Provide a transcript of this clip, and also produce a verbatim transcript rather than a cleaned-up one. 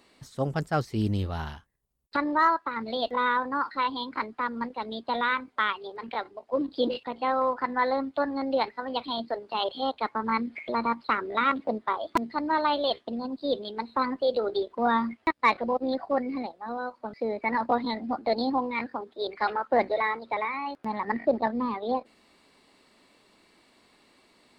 สองพันยี่สิบสี่นี่ว่าคันเว้าตามเรทลาวเนาะค่าแรงขั้นต่ำมันก็มีแต่ล้านปลายนี่มันก็บ่คุ้มกินเขาเจ้าคันว่าเริ่มต้นเงินเดือนเขาอยากให้สนใจแท้ก็ประมาณระดับสามล้านขึ้นไปคันว่ารายเรทเป็นเงินกีบนี่มันฟังสิดูดีกว่าแต่ก็บ่มีคนเท่าไหร่ว่าคนซื้อซะเนาะเพราะเห็นเดี๋ยวนี้โรงงานของจีนเขามาเปิดอยู่ลาวนี่ก็หลายนั่นล่ะมันขึ้นกับหน้าเวียด